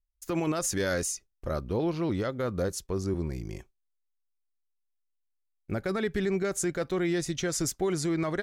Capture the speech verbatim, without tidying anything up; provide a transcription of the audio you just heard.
«Тому на связь!» – продолжил я гадать с позывными. На канале пеленгации, который я сейчас использую, навряд